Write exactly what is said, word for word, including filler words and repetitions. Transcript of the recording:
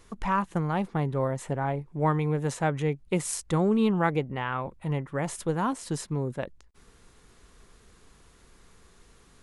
Your path in life, my Dora, said I, warming with the subject, is stony and rugged now, and it rests with us to smooth it.